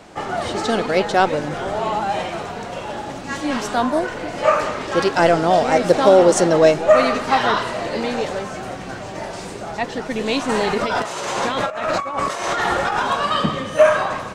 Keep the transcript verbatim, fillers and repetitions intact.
She's doing a great job with him. Did you see him stumble? Did he? I don't know. I, the pole was in the way. Well, you recovered immediately. Actually, pretty amazingly to take that jump.